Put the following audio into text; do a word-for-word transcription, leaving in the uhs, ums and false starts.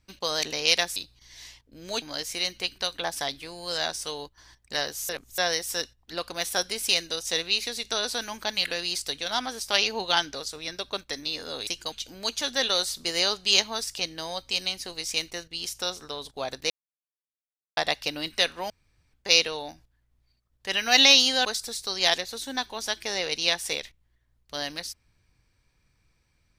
tiempo de leer así, muy, como decir en TikTok, las ayudas o las, o sea, de ese- lo que me estás diciendo, servicios y todo eso nunca ni lo he visto. Yo nada más estoy ahí jugando, subiendo contenido. Y como muchos de los videos viejos que no tienen suficientes vistos los guardé para que no interrumpa, pero, pero no he leído, he puesto a estudiar. Eso es una cosa que debería hacer. Poderme